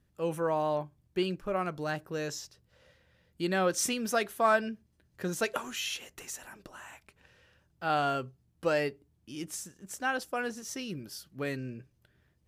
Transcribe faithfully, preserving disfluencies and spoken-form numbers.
overall, being put on a blacklist, you know, it seems like fun because it's like, oh shit, they said I'm black. Uh, but it's it's not as fun as it seems when